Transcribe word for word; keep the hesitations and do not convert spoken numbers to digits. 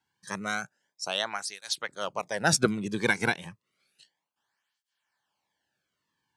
karena saya masih respect ke Partai Nasdem gitu kira-kira ya.